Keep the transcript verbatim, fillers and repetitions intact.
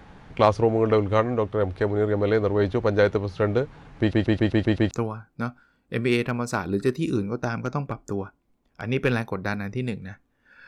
ക്ലാസ് റൂമുകളുടെ ഉദ്ഘാടനം doctor M K Muneer M L A നിർവഹിച്ചു. Panchayat president P P P പിปรับตัวเนาะ เอ็ม บี เอ ธรรมศาสตร์หรือจะที่อื่นก็ตามก็ต้องปรับตัวอันนี้เป็นแรงกดดันอันที่หนึ่งนะ